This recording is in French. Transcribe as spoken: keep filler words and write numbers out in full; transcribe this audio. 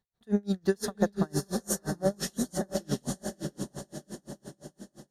deux mille deux cent quatre-vingt-dix Montjoly-Saint-Éloi.